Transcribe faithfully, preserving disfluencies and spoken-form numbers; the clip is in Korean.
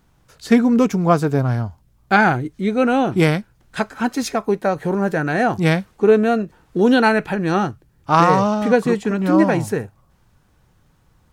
세금도 중과세되나요? 아, 이거는 예. 각각 한 채씩 갖고 있다가 결혼하잖아요. 예. 그러면 오 년 안에 팔면 아, 네, 비과세율 주는 특례가 있어요.